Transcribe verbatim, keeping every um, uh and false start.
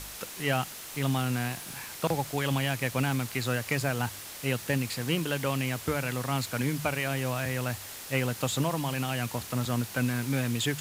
ja ilman toukokuun ilman jääkiekon äm äm-kisoja kesällä ei ole tenniksen Wimbledonin ja pyöräily Ranskan ympäriajoa ei ole, ei ole tuossa normaalina ajankohtana, se on nyt myöhemmin syksyllä.